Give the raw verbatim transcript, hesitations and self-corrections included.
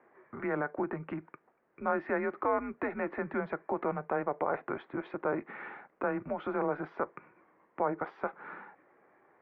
vielä kuitenkin naisia, jotka on tehneet sen työnsä kotona tai vapaaehtoistyössä tai, tai muussa sellaisessa paikassa,